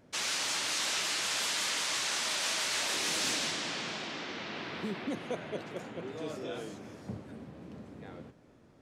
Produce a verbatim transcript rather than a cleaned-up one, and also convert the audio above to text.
Just, uh,